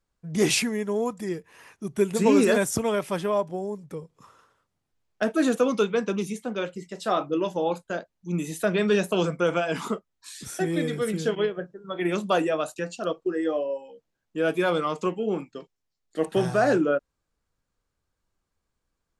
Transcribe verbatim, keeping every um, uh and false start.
dieci minuti, tutto il tempo Sì, così eh. nessuno che faceva punto. E poi a un certo punto ovviamente lui si stanca perché schiacciava bello forte, quindi si stanca, invece stavo sempre fermo. E quindi Sì, poi sì. vincevo io perché magari io sbagliavo a schiacciare oppure io gliela tiravo in un altro punto. Troppo Eh, bello.